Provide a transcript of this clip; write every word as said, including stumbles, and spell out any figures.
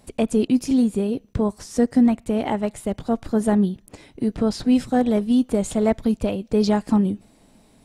était utilisé pour se connecter avec ses propres amis ou pour suivre la vie des célébrités déjà connues.